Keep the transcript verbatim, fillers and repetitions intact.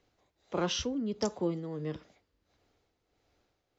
прошу не такой номер